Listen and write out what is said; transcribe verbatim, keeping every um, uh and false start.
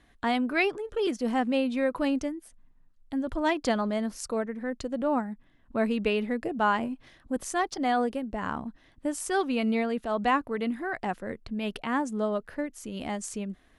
I am greatly pleased to have made your acquaintance." And the polite gentleman escorted her to the door, where he bade her good-bye with such an elegant bow that Sylvia nearly fell backward in her effort to make as low a curtsy as seemed